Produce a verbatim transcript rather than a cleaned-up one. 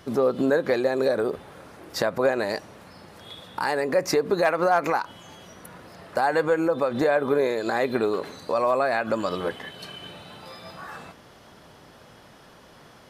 అవుతుందని కళ్యాణ్ గారు చెప్పగానే ఆయన ఇంకా చెప్పి గడప దాట్లా తాడేపల్లిలో పబ్జీ ఆడుకుని నాయకుడు వలవల ఆడడం మొదలుపెట్టాడు.